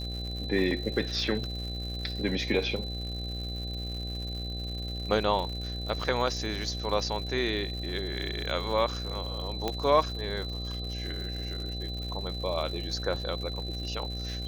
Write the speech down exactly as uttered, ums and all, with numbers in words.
des compétitions de musculation? Bah non, après moi c'est juste pour la santé et, et avoir un, un beau corre, mais je, je, je vais quand même pas aller jusqu'à faire de la compétition.